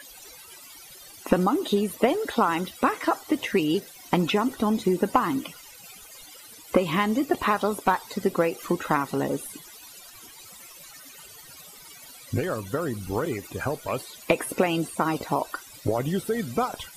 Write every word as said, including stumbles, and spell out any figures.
The monkeys then climbed back up the tree and jumped onto the bank. They handed the paddles back to the grateful travelers. "They are very brave to help us," explained Saitok. "Why do you say that?"